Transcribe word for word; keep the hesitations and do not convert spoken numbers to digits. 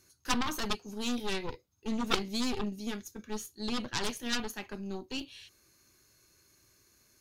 commence à découvrir euh, une nouvelle vie, une vie un petit peu plus libre à l'extérieur de sa communauté.